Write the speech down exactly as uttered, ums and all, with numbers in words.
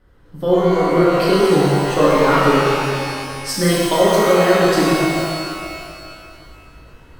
Voldemort would kill him shortly after. Snape also allowed it to be